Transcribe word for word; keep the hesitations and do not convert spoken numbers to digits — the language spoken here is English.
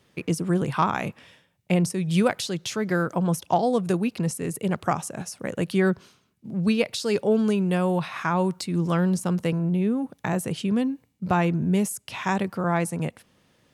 is really high. And so you actually trigger almost all of the weaknesses in a process, right? Like you're, we actually only know how to learn something new as a human by miscategorizing it